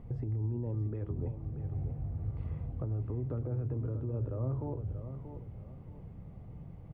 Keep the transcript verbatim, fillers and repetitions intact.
se ilumina en verde. Cuando el producto alcanza temperatura de trabajo,